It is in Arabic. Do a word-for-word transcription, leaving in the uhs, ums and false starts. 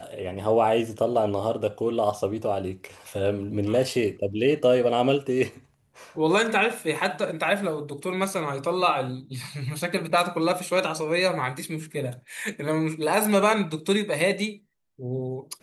يعني هو عايز يطلع النهارده كل عصبيته عليك، فاهم؟ من لا شيء. طب ليه؟ طيب انا عملت ايه؟ والله انت عارف، حتى انت عارف لو الدكتور مثلا هيطلع ال- المشاكل بتاعته كلها في شويه عصبيه، ما عنديش مشكله. انما المش- الازمه بقى ان الدكتور يبقى هادي و...